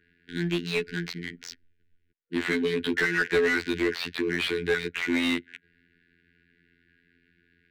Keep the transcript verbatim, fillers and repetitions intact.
on the E U continent. If I'm going to characterize the drug situation, then three